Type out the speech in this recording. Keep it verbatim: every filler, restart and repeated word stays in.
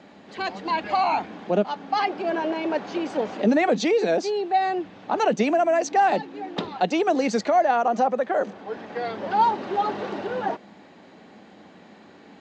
touch my car. What if... I'll bind you in the name of Jesus. In the name of Jesus? Demon. I'm not a demon. I'm a nice guy. No, you're not. A demon leaves his card out on top of the curb. Where'd you go? No, you don't do it.